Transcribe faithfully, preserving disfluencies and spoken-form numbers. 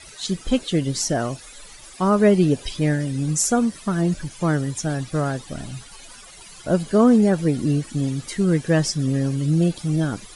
She pictured herself already appearing in some fine performance on Broadway, of going every evening to her dressing room and making up